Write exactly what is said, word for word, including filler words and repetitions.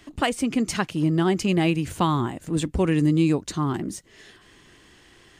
took place in Kentucky in nineteen eighty-five. It was reported in the New York Times.